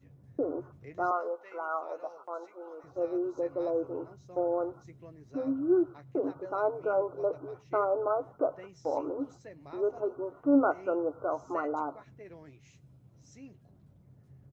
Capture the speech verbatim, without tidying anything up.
Histórias flowers are haunting with heavy, desolating spawn. Do you think that I'm going to let you sign my steps for me? You're taking too much on yourself, my lad. Cinco